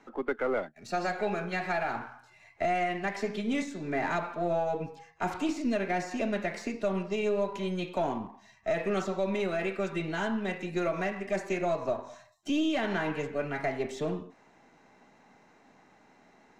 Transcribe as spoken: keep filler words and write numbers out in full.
Ακούτε καλά. Σας ακούμε μια χαρά. Ε, να ξεκινήσουμε από αυτή η συνεργασία μεταξύ των δύο κλινικών, ε, του νοσοκομείου Ερίκος Ντινάν με τη Euromedica στη Ρόδο. Τι ανάγκες μπορεί να καλύψουν?